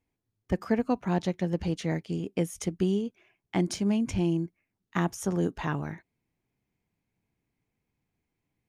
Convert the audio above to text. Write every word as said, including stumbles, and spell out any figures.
The critical project of the patriarchy is to be and to maintain absolute power.